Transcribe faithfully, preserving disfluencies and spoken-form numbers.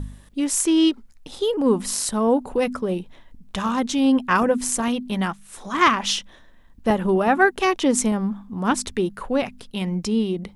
You see, he moved so quickly, dodging out of sight in a flash, that whoever catches him must be quick indeed.